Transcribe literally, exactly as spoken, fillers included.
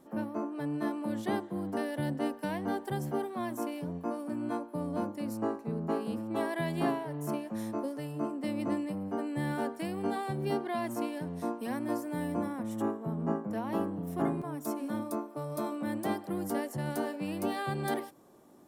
Мене може бути радикальна трансформація, коли навколо тиснуть люди, їхня радіація, коли йде від них негативна вібрація. Я не знаю, нащо вам та інформація. Навколо мене крутяться вільні анархії.